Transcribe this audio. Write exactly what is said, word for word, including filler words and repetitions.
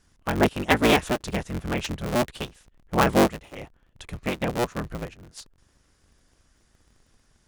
I'm making every effort to get information to Lord Keith, who I've ordered here, to complete their water and provisions.